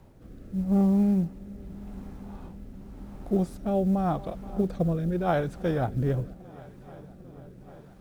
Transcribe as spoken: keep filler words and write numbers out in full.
อืมกูเศร้ามากอะกูทำอะไรไม่ได้เลยสักอย่างเดียว